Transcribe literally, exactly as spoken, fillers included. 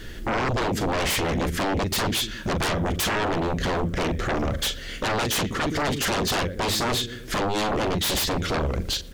All the information at your fingertips about retirement income and products, and lets you quickly transact business for new and existing clients.